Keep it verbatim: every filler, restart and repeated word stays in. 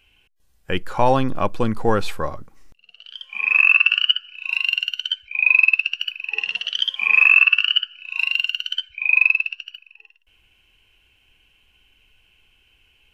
A calling upland chorus frog.